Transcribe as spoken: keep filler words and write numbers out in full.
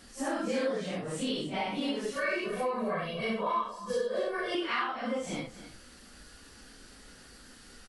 So diligent was he that he was free before morning and walked deliberately out of the tent.